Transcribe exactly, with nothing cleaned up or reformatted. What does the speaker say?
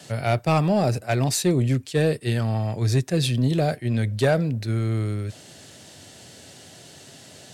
Euh, apparemment, a, a lancé au U K et en, aux États-Unis là une gamme de